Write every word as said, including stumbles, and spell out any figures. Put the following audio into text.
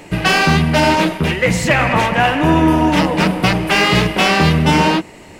Les serments d'amour